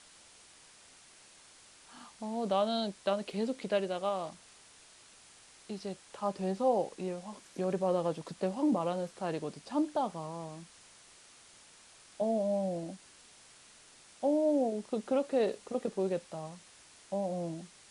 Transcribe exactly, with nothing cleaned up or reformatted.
어, 나는, 나는 계속 기다리다가 이제 다 돼서 이제 확 열이 받아가지고 그때 확 말하는 스타일이거든. 참다가. 어, 어, 어, 그, 그렇게, 그렇게 보이겠다. 어, 어.